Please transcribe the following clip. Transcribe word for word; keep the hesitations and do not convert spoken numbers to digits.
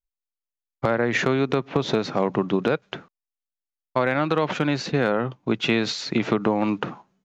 where I show you the process how to do that. Or another option is here, which is if you don't